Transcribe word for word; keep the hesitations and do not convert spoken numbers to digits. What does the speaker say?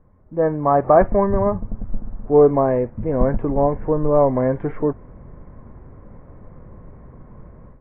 then my bi formula for my, you know, enter long formula or my enter short